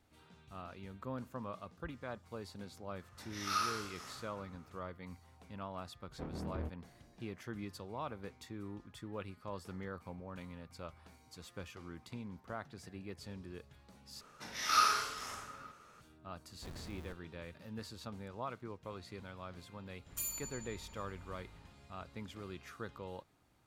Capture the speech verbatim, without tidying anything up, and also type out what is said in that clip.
Uh, you know, going from a, a pretty bad place in his life to really excelling and thriving in all aspects of his life, and he attributes a lot of it to to what he calls the miracle morning, and it's a it's a special routine and practice that he gets into the, uh, to succeed every day. And this is something that a lot of people probably see in their life, is when they get their day started right, uh, things really trickle